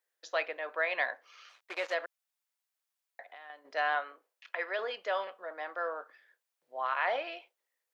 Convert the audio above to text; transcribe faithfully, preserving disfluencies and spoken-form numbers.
just like a no-brainer because every and um, I really don't remember why